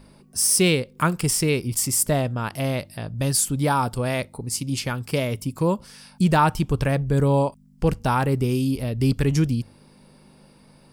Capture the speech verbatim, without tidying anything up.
se anche se il sistema è eh, ben studiato, è come si dice anche etico, i dati potrebbero portare dei, eh, dei pregiudizi